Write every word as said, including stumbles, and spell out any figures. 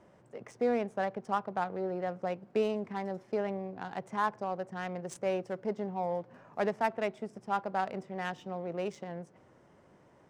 experience that I could talk about, really, of like being kind of feeling uh, attacked all the time in the States or pigeonholed, or the fact that I choose to talk about international relations.